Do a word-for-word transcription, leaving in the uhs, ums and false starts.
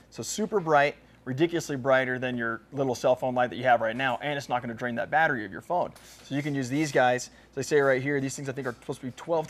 So super bright, ridiculously brighter than your little cell phone light that you have right now, and it's not going to drain that battery of your phone. So you can use these guys. As I say right here, these things I think are supposed to be twelve